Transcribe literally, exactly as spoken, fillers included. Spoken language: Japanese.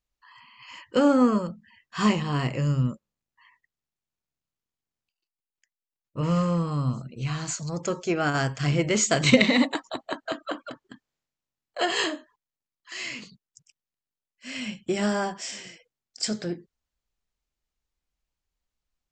うん。はいはい。うん。うん。いやー、その時は大変でしたね。いやー、ちょっと